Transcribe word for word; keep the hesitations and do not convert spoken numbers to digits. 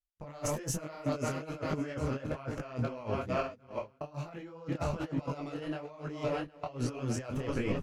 فراسته سره زړه کوي خدای پاک ته دعا وکړه او هر یو د خپل بدعملۍ نه واوړي او ظلم زیاتې کړي